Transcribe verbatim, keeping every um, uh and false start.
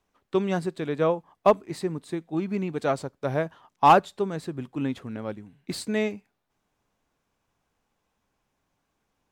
तुम यहाँ से चले जाओ, अब इसे मुझसे कोई भी नहीं बचा सकता है, आज तो मैं इसे बिल्कुल नहीं छोड़ने वाली हूँ। इसने